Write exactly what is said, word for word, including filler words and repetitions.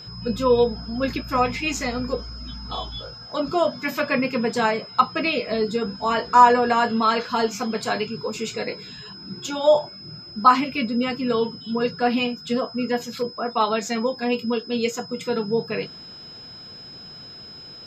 जो मुल्की प्रायोरिटीज़ हैं उनको उनको प्रेफर करने के बजाय अपने जो आल औलाद माल खाल सब बचाने की कोशिश करें। जो बाहर के दुनिया के लोग मुल्क कहें, जो अपनी तरफ से सुपर पावर्स हैं, वो कहें कि मुल्क में ये सब कुछ करो, वो करें।